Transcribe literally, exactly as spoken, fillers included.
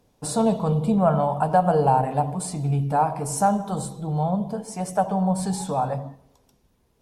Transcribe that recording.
Le persone continuano ad avallare la possibilità che Santos Dumont sia stato omosessuale.